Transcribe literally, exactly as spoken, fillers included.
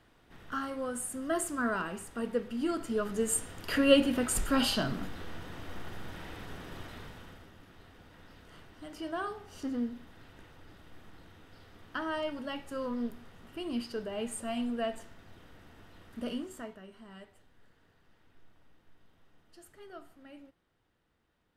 I was mesmerized by the beauty of this creative expression. And you know, I would like to finish today saying that the insight I had just kind of made me